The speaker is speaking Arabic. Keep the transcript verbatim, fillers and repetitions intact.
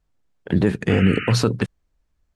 الدف... يعني وسط